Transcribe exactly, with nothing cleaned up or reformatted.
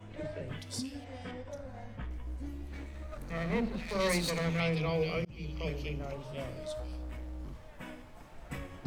Now here's a story that I know that all Okie Pokie knows well.